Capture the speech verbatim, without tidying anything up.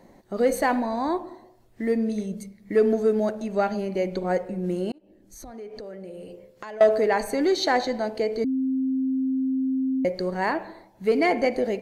Récemment, le M I D, le Mouvement ivoirien des droits humains, s'en étonnait, alors que la cellule chargée d'enquête électorale venait d'être